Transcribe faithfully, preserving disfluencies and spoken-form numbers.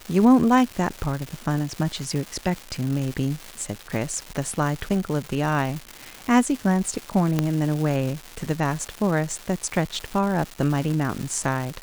"You won't like that part of the fun as much as you expect to, maybe," said Chris, with a sly twinkle of the eye, as he glanced at Corny and then away to the vast forest that stretched far up the mighty mountain's side.